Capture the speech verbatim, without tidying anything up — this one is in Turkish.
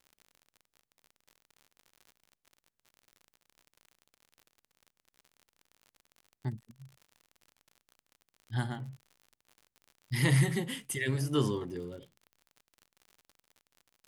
Hı. Hı hı. Tiramisu da zor diyorlar.